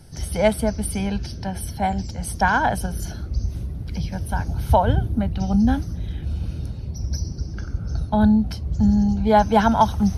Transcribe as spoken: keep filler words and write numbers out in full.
sehr, sehr beseelt. Das Feld ist da, es ist, ich würde sagen, voll mit Wundern. Und wir, wir haben auch ein